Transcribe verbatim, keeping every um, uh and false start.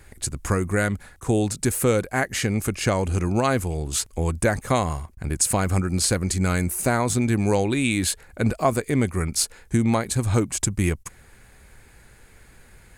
to the program called Deferred Action for Childhood Arrivals, or DACAR, and its five hundred seventy-nine thousand enrollees and other immigrants who might have hoped to be a